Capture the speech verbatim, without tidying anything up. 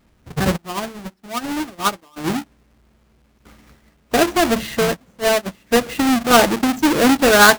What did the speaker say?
Has volume this morning, a lot of volume. It does have a short sale restriction, but you can see Interact